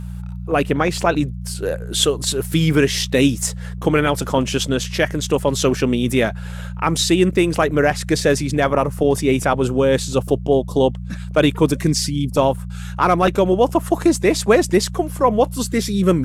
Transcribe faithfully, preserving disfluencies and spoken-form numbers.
like in my slightly uh, sort of feverish state, coming in and out of consciousness, checking stuff on social media, I'm seeing things like Maresca says he's never had a forty-eight hours worse as a football club that he could have conceived of. And I'm like, oh, well, what the fuck is this? Where's this come from? What does this even mean?